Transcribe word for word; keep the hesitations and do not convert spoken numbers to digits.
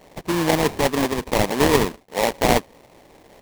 fifteen one oh seven over the Cavaliers. All five